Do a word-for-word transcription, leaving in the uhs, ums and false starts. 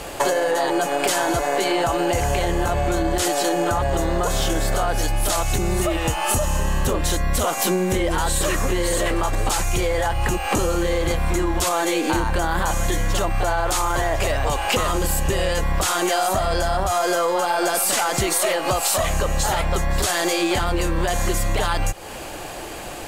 Sit in a canopy, I'm making up religion. All the mushroom stars just talk to me. Don't you talk to me, I keep it in my pocket. I can pull it if you want it. You gon' have to jump out on it. Okay, okay. I'm a spirit bomb, ya holla holla while I charge you. Give a fuck about the planet, young and reckless, God.